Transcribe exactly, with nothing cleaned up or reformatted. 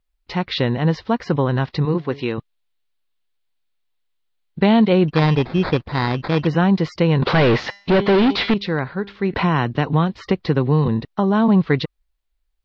protection and is flexible enough to move with you. Band-Aid brand adhesive pads are designed to stay in place, yet they each feature a hurt-free pad that won't stick to the wound, allowing for